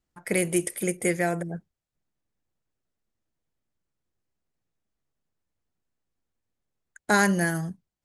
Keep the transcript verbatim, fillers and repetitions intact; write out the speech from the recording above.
Acredito que ele teve a audácia. Ah, não.